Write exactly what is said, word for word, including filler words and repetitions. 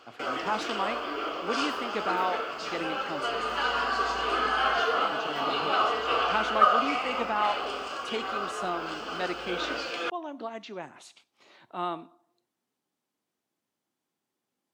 Pastor Mike, what do you think about getting a counselor? Pastor Mike, what do you think about taking some medication? Well, I'm glad you asked. Um,